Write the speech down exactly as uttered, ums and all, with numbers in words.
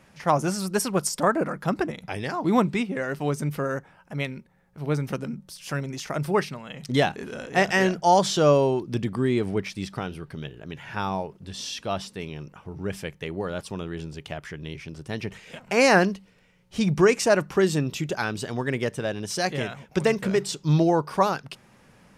Charles, this is this is what started our company. I know. We wouldn't be here if it wasn't for, I mean, if it wasn't for them streaming these, unfortunately. Yeah. Uh, yeah and and yeah. also the degree of which these crimes were committed. I mean, how disgusting and horrific they were. That's one of the reasons it captured nation's attention. Yeah. And he breaks out of prison two times, and we're going to get to that in a second, yeah, but then commits more crime.